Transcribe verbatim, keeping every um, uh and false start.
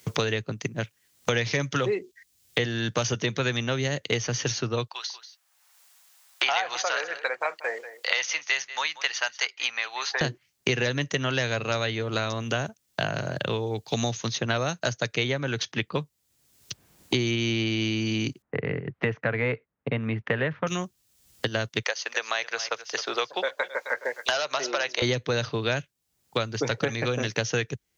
podría continuar. Por ejemplo, sí. el pasatiempo de mi novia es hacer sudokus. Y ah, le gusta. Es interesante. Es, es muy interesante y me gusta. Sí. Y realmente no le agarraba yo la onda uh, o cómo funcionaba hasta que ella me lo explicó. Y eh, descargué en mi teléfono la aplicación de Microsoft de Sudoku. Nada más sí. para que ella pueda jugar cuando está conmigo en el caso de que